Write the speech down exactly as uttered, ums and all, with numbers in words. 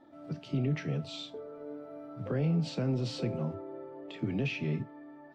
with key nutrients, the brain sends a signal to initiate